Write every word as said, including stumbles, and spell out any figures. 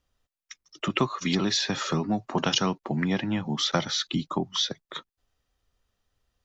V tuto chvíli se filmu podařil poměrně husarský kousek.